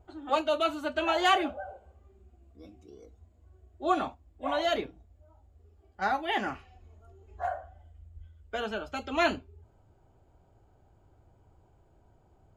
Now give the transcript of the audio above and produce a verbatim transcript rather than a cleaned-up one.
¿Cuántos vasos se toma diario? Uno. Uno diario. Ah, bueno. Pero se lo está tomando.